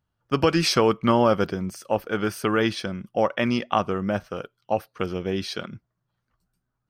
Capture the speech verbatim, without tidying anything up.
The body showed no evidence of evisceration or any other method of preservation.